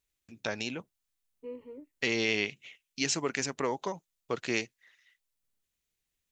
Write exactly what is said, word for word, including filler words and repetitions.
fentanilo. Ujú. Eh, ¿y eso por qué se provocó? Porque